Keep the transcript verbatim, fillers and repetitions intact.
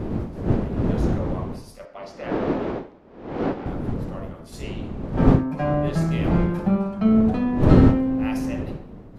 Just go up step by step. Starting on C. This scale, ascending.